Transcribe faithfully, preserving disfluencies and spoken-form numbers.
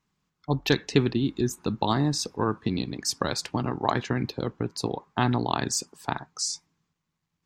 Objectivity is the bias or opinion expressed when a writer interprets or analyze facts.